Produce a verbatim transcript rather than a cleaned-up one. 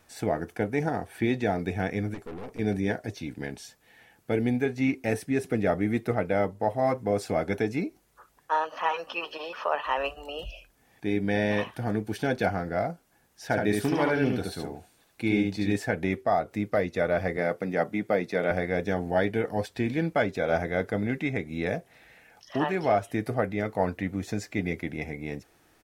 ਸਵਾਗਤ ਕਰਦੇ ਹਾਂ। ਫਿਰ ਜਾਣਦੇ ਹਾਂ ਇਹਨਾਂ ਦੇ ਕੋਲੋਂ ਇਹਨਾਂ ਦੀਆਂ achievements. Parminder ji, S B S Punjabi ਵਿੱਚ ਤੁਹਾਡਾ ਬਹੁਤ ਬਹੁਤ ਸਵਾਗਤ ਹੈ ਜੀ। ਥੈਂਕ ਯੂ ਜੀ ਫॉर ਹੈਵਿੰਗ ਮੀ। ਤੇ ਮੈਂ ਤੁਹਾਨੂੰ ਪੁੱਛਣਾ ਚਾਹਾਂਗਾ, ਸਾਡੇ ਸੁਣਨ ਵਾਲਿਆਂ ਨੂੰ ਦੱਸੋ ਕਿ ਜਿਹੜੇ ਸਾਡੇ ਭਾਰਤੀ ਭਾਈਚਾਰਾ ਹੈਗਾ, ਪੰਜਾਬੀ ਭਾਈਚਾਰਾ ਹੈਗਾ ਜਾਂ ਵਾਈਡਰ ਆਸਟ੍ਰੇਲੀਅਨ ਭਾਈਚਾਰਾ ਹੈਗਾ, ਕਮਿਊਨਿਟੀ ਹੈਗੀ ਹੈ, ਉਹਦੇ ਵਾਸਤੇ ਤੁਹਾਡੀਆਂ ਕੰਟਰੀਬਿਊਸ਼ਨਸ ਕਿਹੜੀਆਂ ਕਿਹੜੀਆਂ ਹੈਗੀਆਂ ਜੀ?